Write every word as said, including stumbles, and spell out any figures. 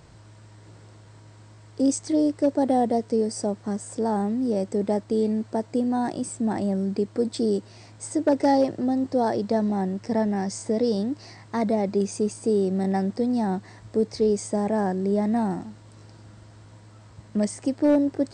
Istri kepada Datuk Yusof Haslam iaitu Datin Fatimah Ismail dipuji sebagai mentua idaman kerana sering ada di sisi menantunya Puteri Sarah Liana. Meskipun Puteri